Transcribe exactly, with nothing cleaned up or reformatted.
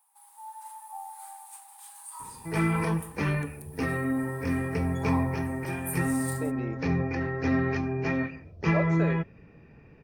Entendi. Pode ser.